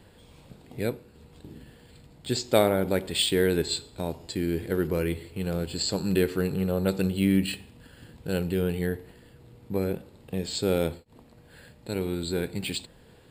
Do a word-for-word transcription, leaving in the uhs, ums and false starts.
Yep. Just thought I'd like to share this out to everybody. You know, it's just something different. You know, nothing huge that I'm doing here, but it's uh, thought it was uh, interesting.